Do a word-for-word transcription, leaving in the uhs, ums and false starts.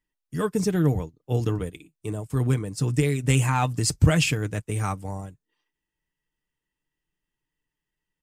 you're considered old, old already, you know, for women. So they they have this pressure that they have on